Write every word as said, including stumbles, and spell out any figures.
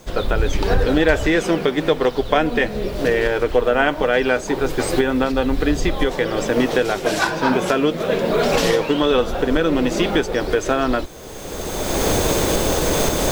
Estatales. Pues mira, sí es un poquito preocupante. Eh, recordarán por ahí las cifras que se estuvieron dando en un principio que nos emite la Comisión de Salud. Eh, fuimos de los primeros municipios que empezaron a